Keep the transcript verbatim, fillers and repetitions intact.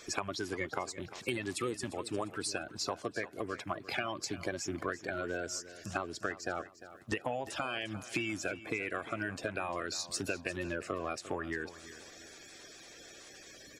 is how much is it going to cost me? And it's really simple. It's one percent. So I'll flip back over to my account so you can kind of see the breakdown of this and how this breaks out. The all-time fees I've paid are one hundred ten dollars since I've been in there for the last four years.